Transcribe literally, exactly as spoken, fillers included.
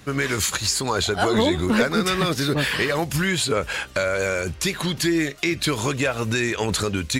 me met le frisson à chaque ah fois bon que j'écoute. Ah non, non, non. Et en plus, euh, t'écouter et te regarder en train de t'écouter.